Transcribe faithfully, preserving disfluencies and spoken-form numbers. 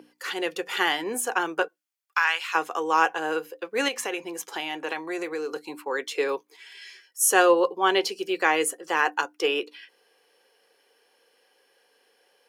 kind of depends. Um, but I have a lot of really exciting things planned that I'm really, really looking forward to. So wanted to give you guys that update.